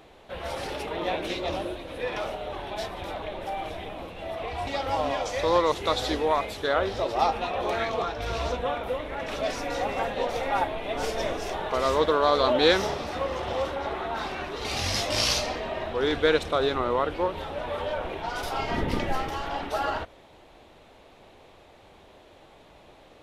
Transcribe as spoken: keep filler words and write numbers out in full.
Todos los taxi boats que hay para el otro lado también. Podéis ver, está lleno de barcos.